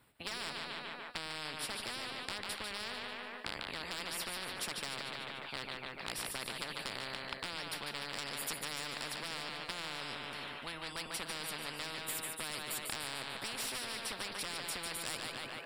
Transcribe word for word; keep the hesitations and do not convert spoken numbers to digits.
Yeah, um, check out our Twitter. You know, how to swim. Check out Hair Society Hair Care on Twitter and Instagram as well. Um, we will link to those in the notes, but uh, be sure to reach out to us at